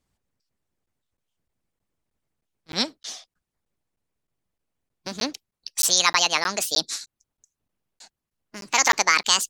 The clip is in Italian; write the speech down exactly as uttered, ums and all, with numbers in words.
Mhm. Mhm. Sì, la Baia di Halong, sì. Mm, però troppe barche, eh.